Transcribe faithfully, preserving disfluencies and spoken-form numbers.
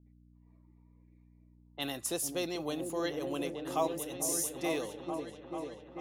and anticipating, waiting for it, and when it comes, it's still